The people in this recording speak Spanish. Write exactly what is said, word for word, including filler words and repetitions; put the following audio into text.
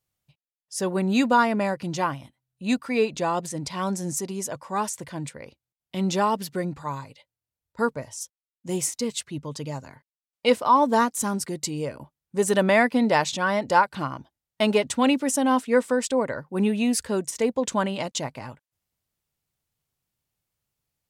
So when you buy American Giant, you create jobs in towns and cities across the country. And jobs bring pride, purpose. They stitch people together. If all that sounds good to you, visit American Giant dot com and get twenty percent off your first order when you use code staple twenty at checkout.